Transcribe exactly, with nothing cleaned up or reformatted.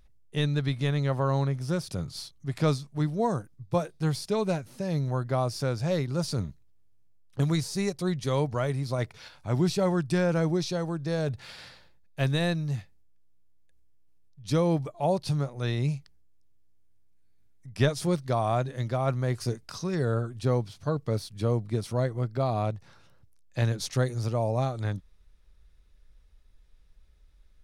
in the beginning of our own existence, because we weren't. But there's still that thing where God says, hey, listen. And we see it through Job, right? He's like, I wish I were dead. I wish I were dead. And then Job ultimately gets with God, and God makes it clear Job's purpose. Job gets right with God, and it straightens it all out. And then